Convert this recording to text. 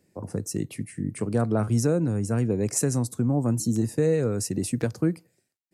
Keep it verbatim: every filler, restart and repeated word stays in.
En fait, c'est, tu, tu, tu regardes la Reason, ils arrivent avec seize instruments, vingt-six effets, euh, c'est des super trucs.